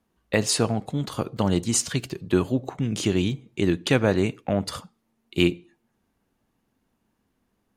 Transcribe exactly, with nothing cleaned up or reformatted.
Elle se rencontre dans les districts de Rukungiri et de Kabale entre et.